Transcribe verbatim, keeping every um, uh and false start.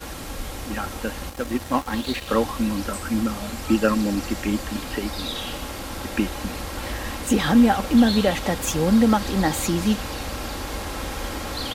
Ja, das, da wird man angesprochen und auch immer wiederum um Gebet und Segen gebeten. Sie haben ja auch immer wieder Stationen gemacht in Assisi.